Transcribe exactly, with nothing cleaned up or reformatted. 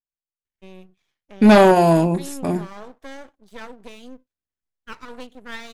É, é, sempre em Nossa. volta de alguém, a- alguém que vai